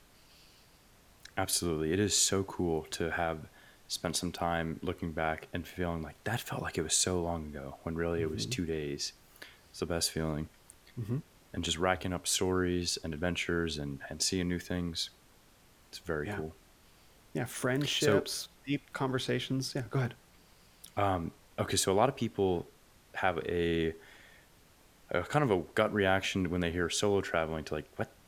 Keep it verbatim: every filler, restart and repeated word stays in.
Absolutely. It is so cool to have spent some time looking back and feeling like that felt like it was so long ago when really it was mm-hmm. two days. It's the best feeling. Mm-hmm. And just racking up stories and adventures and, and seeing new things. It's very yeah. cool. Yeah. Friendships, so, deep conversations. Yeah. Go ahead. Um, okay. So a lot of people have a, a kind of a gut reaction when they hear solo traveling to like, what,